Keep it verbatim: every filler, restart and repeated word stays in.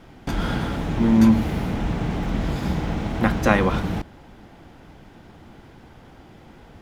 อืมหนักใจว่ะ